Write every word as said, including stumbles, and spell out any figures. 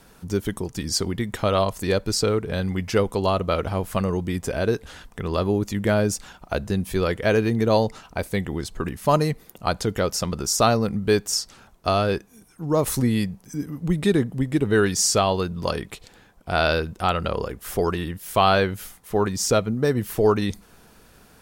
difficulties, so we did cut off the episode, and we joke a lot about how fun it'll be to edit. I'm gonna level with you guys. I didn't feel like editing it all. I think it was pretty funny. I took out some of the silent bits. Uh, roughly, we get a we get a very solid, like uh, I don't know, like forty-five, forty-seven, maybe forty